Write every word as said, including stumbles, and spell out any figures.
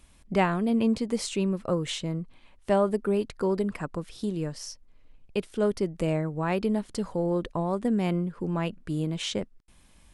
Down and into the stream of ocean fell the great golden cup of Helios. It floated there wide enough to hold all the men who might be in a ship.